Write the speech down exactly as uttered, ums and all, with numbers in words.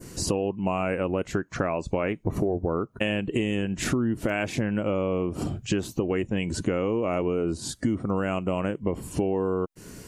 sold my electric trials bike before work, and in true fashion of just the way things go, I was goofing around on it before